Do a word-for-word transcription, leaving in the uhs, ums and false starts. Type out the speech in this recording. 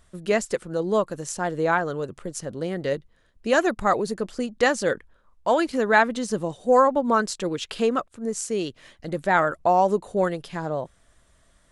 I've guessed it from the look at the side of the island where the prince had landed. The other part was a complete desert, owing to the ravages of a horrible monster which came up from the sea and devoured all the corn and cattle.